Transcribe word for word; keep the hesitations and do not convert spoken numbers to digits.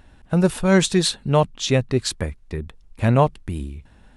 and the first is not yet expected, cannot be,